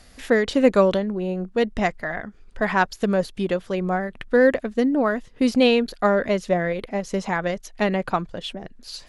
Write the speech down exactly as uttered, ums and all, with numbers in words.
Refer to the golden-winged woodpecker, perhaps the most beautifully marked bird of the north, whose names are as varied as his habits and accomplishments.